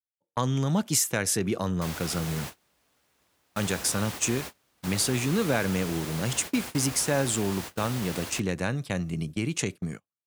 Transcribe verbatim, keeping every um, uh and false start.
anlamak isterse bir anlam kazanıyor. Ancak sanatçı mesajını verme uğruna hiçbir fiziksel zorluktan ya da çileden kendini geri çekmiyor.